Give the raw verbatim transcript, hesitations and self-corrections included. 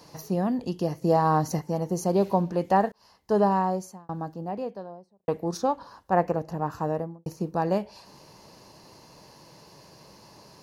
y que hacía, se hacía necesario completar toda esa maquinaria y todos esos recursos para que los trabajadores municipales